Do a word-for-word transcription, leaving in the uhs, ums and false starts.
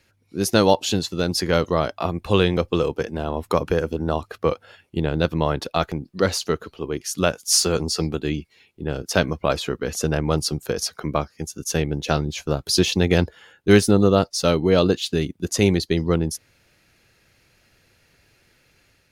there's no options for them to go, right, I'm pulling up a little bit now, I've got a bit of a knock, but, you know, never mind, I can rest for a couple of weeks, let certain somebody, you know, take my place for a bit, and then when some fits, I come back into the team and challenge for that position again. There is none of that. So we are literally, the team has been running